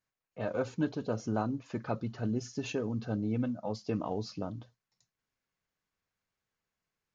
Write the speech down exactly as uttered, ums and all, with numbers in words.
Er öffnete das Land für kapitalistische Unternehmen aus dem Ausland.